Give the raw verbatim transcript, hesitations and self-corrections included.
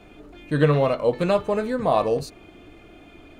You're going to want to open up one of your models,